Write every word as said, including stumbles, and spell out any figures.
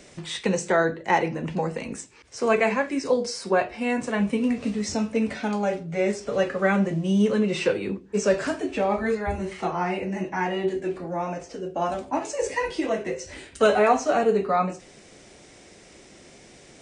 I'm just gonna start adding them to more things. So like I have these old sweatpants and I'm thinking I could do something kind of like this, but like around the knee. Let me just show you. Okay, so I cut the joggers around the thigh and then added the grommets to the bottom. Honestly, it's kind of cute like this, but I also added the grommets.